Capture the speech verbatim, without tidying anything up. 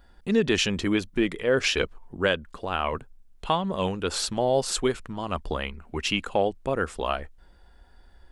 In addition to his big airship, Red Cloud, Tom owned a small, swift monoplane, which he called Butterfly.